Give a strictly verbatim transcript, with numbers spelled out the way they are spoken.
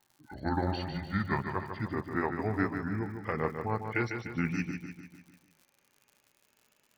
Roland Juillet d'un quartier d'affaires d'envergure à la pointe est de l'île.